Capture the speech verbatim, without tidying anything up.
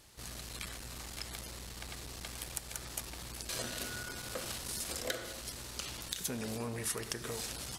It's only one way for it to go.